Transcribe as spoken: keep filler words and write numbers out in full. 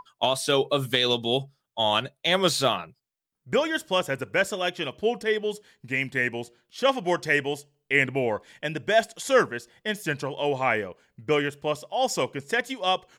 also available on Amazon. Billiards Plus has the best selection of pool tables, game tables, shuffleboard tables, and more, and the best service in Central Ohio. Billiards Plus also can set you up